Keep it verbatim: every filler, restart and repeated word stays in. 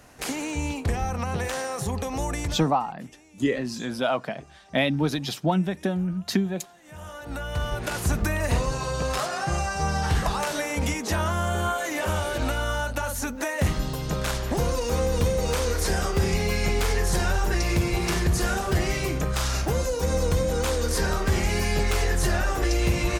Survived. Yeah. Is, is okay. And was it just one victim, two victims?